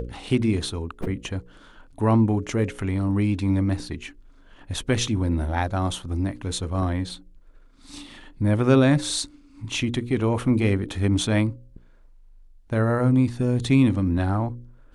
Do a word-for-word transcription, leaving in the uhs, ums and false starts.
a hideous old creature, grumbled dreadfully on reading the message, especially when the lad asked for the necklace of eyes. Nevertheless, she took it off and gave it to him, saying, "There are only thirteen of them now,